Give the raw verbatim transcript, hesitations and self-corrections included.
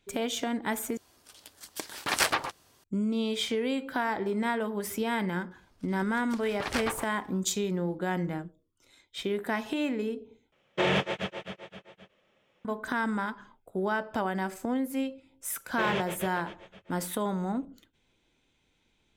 Citation Assist ni shirika linalohusiana na mambo ya pesa nchini Uganda. Shirika hili kama kuwapa wanafunzi skala za masomo,